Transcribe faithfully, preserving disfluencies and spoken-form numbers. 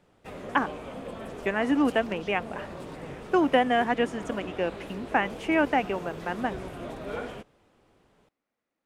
啊，原来是路灯没亮吧？路灯呢，它就是这么一个平凡，却又带给我们满满